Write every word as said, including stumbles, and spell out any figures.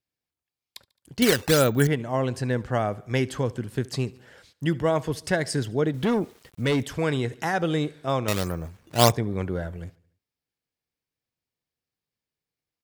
Dear Dub, we're hitting Arlington Improv May twelfth through the fifteenth. New Braunfels, Texas. What it do? May twentieth. Abilene. Oh, no, no, no, no. I don't think we're going to do Abilene.